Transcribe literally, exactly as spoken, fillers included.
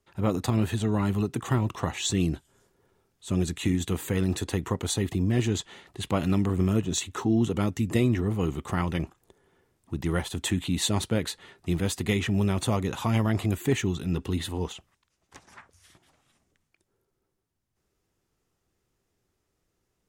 about the time of his arrival at the crowd crush scene. Song is accused of failing to take proper safety measures despite a number of emergency calls about the danger of overcrowding. With the arrest of two key suspects, the investigation will now target higher-ranking officials in the police force.